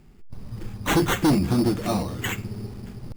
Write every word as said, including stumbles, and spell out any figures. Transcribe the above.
sixteen hundred hours.